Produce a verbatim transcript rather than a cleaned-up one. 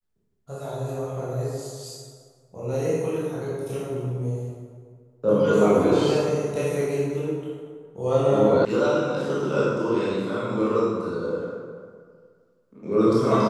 غازي عادل واحمد عز. والله ايه كل الحاجات بتروح من دماغي. طب طب بص، على حلو فكرة في ماشي. لعبة تافهة جدا وانا. وكده من الاخر طلعت طو يعني فاهم، مجرد مجرد مثلا